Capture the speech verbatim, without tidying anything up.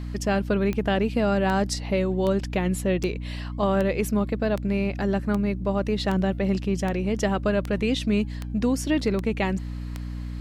चार फरवरी की तारीख है और आज है वर्ल्ड कैंसर डे। और इस मौके पर अपने लखनऊ में एक बहुत ही शानदार पहल की जा रही है, जहां पर अब प्रदेश में दूसरे जिलों के कैंसर